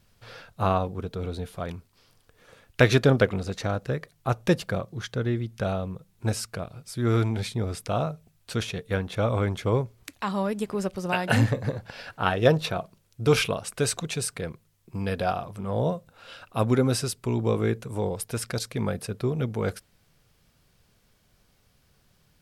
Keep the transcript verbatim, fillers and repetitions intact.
a bude to hrozně fajn. Takže to jenom takhle na začátek. A teďka už tady vítám dneska svého dnešního hosta, což je Janča. Ahoj, Jančo. Ahoj, děkuji za pozvání. A Janča došla z Tesku Českém nedávno a budeme se spolu bavit o steskařském mindsetu, nebo jak